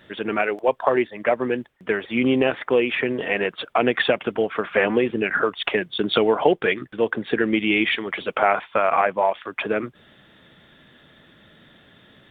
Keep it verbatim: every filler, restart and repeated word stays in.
No matter what party's in government, there's union escalation, and it's unacceptable for families, and it hurts kids. And so we're hoping they'll consider mediation, which is a path uh, I've offered to them.